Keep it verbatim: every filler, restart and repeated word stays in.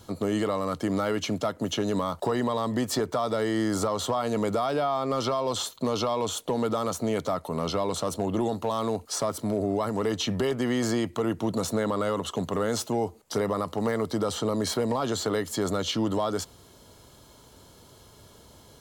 igrala na tim najvećim takmičenjima, koja je imala ambicije tada i za osvajanje medalja, a nažalost, nažalost tome danas nije tako. Nažalost, sad smo u drugom planu, sad smo u, ajmo reći, B diviziji, prvi put nas nema na europskom prvenstvu. Treba napomenuti da su nam i sve mlađe selekcije, znači U dvadeset.